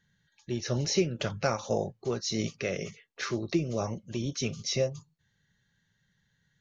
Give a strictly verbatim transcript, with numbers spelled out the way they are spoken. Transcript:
李从庆长大后过继给楚定王李景迁。